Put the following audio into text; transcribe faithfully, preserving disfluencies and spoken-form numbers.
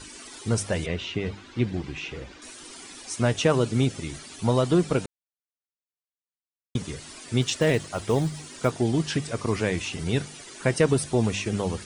настоящее и будущее. Сначала Дмитрий, молодой программист, мечтает о том, как улучшить окружающий мир хотя бы с помощью новых